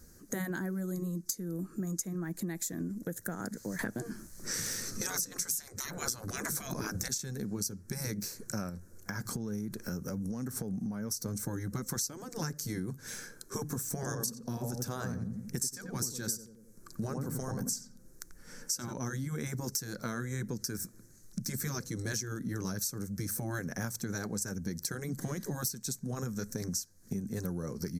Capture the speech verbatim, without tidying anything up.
then I really need to maintain my connection with God or heaven. You know, it's interesting. That was a wonderful audition. It was a big uh, accolade, a, a wonderful milestone for you. But for someone like you who performs all the time, it still was just one performance. So are you able to, are you able to, do you feel like you measure your life sort of before and after that? Was that a big turning point, or is it just one of the things in, in a row that you